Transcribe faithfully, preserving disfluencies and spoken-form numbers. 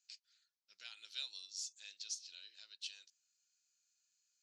about novellas and just, you know, have a chance